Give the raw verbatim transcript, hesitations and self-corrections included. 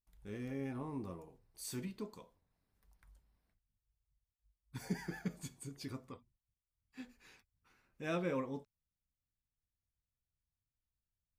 えー、なんだろう。釣りとか。全然違った。やべえ、俺、お、